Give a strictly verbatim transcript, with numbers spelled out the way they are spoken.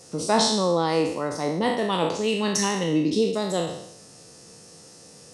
professional life, or if I met them on a plane one time and we became friends on